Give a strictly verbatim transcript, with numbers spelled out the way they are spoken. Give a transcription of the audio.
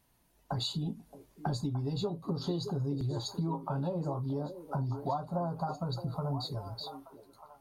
Així, es divideix el procés de digestió anaeròbia en quatre etapes diferenciades.